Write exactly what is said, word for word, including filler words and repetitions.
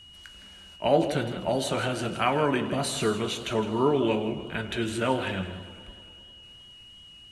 Alton also has an hourly bus service to Ruurlo and to Zelhem.